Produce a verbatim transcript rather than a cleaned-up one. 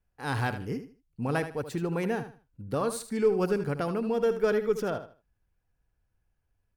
आहारले मलाई पछिल्लो महिना दस किलो वजन घटाउन मद्दत गरेको छ।